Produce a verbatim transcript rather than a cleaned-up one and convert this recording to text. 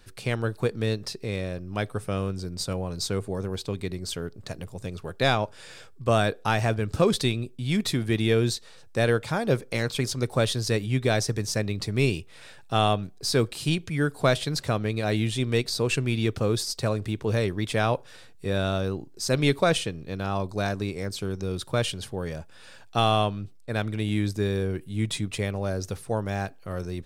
camera equipment and microphones and so on and so forth. And we're still getting certain technical things worked out. But I have been posting YouTube videos that are kind of answering some of the questions that you guys have been sending to me. Um, so keep your questions coming. I usually make social media posts telling people, hey, reach out, uh, send me a question, and I'll gladly answer those questions for you. Um, and I'm going to use the YouTube channel as the format or the